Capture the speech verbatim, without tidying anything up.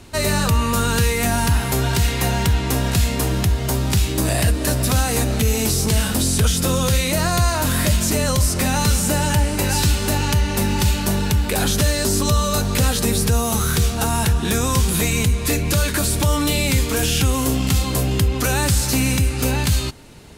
Моя, это твоя песня, все, что я хотел сказать. Каждое слово, каждый вздох о любви. Ты только вспомни и прошу.